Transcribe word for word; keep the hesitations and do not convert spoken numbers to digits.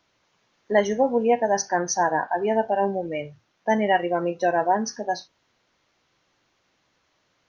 La jove volia que descansara, havia de parar un moment; tant era arribar mitja hora abans que després.